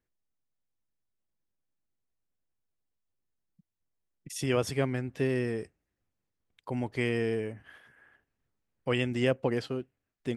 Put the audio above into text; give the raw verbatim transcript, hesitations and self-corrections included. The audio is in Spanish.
Sí, básicamente como que hoy en día por eso